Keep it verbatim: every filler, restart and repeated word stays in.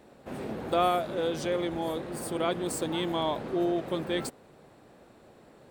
da želimo suradnju sa njima u kontekstu